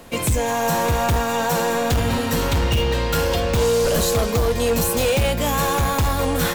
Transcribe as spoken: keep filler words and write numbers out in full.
Прошлогодним снегом